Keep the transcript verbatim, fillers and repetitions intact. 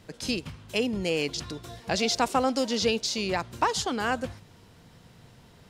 Aqui é inédito. A gente está falando de gente apaixonada